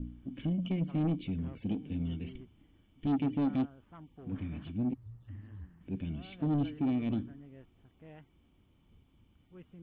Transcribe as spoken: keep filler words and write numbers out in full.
関係性に注目するというものです。関係性が部下が自分で部下の思考に質が上がり